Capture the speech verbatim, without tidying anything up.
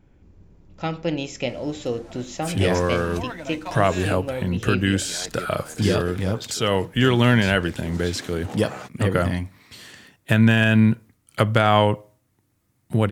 Companies can also, to some extent, dictate probably helping produce stuff. Yep, yep. So you're learning everything, basically. Yep, everything. Okay. And then about what